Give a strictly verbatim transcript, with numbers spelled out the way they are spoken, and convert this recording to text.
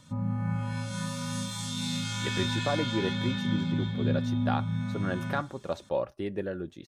Le principali direttrici di sviluppo della città sono nel campo trasporti e della logistica.